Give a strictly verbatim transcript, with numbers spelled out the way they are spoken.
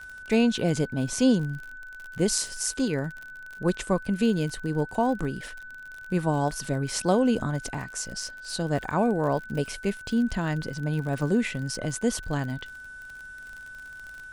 Strange as it may seem, this sphere, which for convenience we will call brief, revolves very slowly on its axis, so that our world makes fifteen times as many revolutions as this planet.